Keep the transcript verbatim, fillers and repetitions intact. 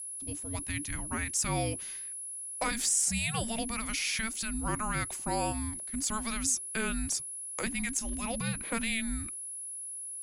for what they do, right? So I've seen a little bit of a shift in rhetoric from conservatives, and I think it's a little bit heading